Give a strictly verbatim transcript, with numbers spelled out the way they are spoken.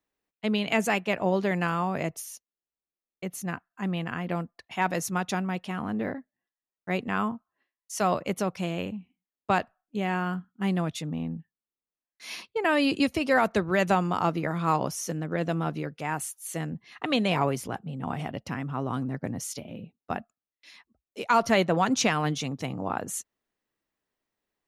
I mean, as I get older now, it's, it's not, I mean, I don't have as much on my calendar right now, so it's okay. But yeah, I know what you mean. You know, you, you figure out the rhythm of your house and the rhythm of your guests. And I mean, they always let me know ahead of time how long they're going to stay. But I'll tell you, the one challenging thing was